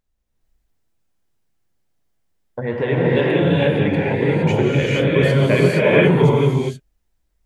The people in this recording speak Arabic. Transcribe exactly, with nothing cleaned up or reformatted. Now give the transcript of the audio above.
هي تقريبا داخل في الحاجات، مش فاكر، بص تقريبا كان اول جزء.